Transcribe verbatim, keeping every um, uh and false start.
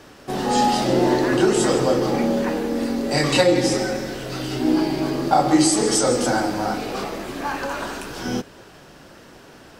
Producer for me. In case I'll be sick sometime, right?